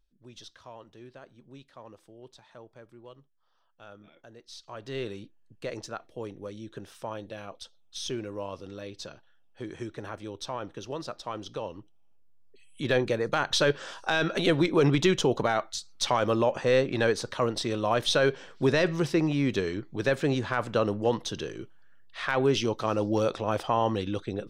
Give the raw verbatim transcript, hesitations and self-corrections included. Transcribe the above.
we just can't do that. We can't afford to help everyone. Um, no. And it's ideally getting to that point where you can find out sooner rather than later who, who can have your time, because once that time's gone, you don't get it back. So, um, you know, we, when we do talk about time a lot here, you know, it's a currency of life. So with everything you do, with everything you have done and want to do, how is your kind of work-life harmony looking at